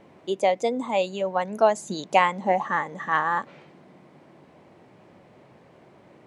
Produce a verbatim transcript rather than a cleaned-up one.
你就真係要搵個時間去行下